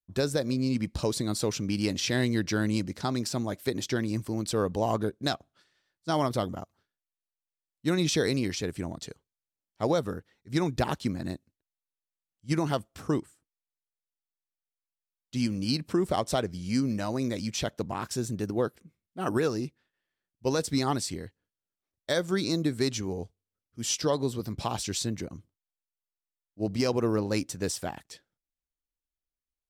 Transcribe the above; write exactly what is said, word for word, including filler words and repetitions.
does that mean you need to be posting on social media and sharing your journey and becoming some like fitness journey influencer or a blogger? No, it's not what I'm talking about. You don't need to share any of your shit if you don't want to. However, if you don't document it, you don't have proof. Do you need proof outside of you knowing that you checked the boxes and did the work? Not really. But let's be honest here. Every individual who struggles with imposter syndrome will be able to relate to this fact.